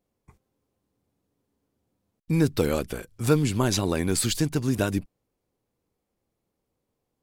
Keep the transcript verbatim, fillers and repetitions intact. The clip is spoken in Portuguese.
Na Toyota, vamos mais além na sustentabilidade e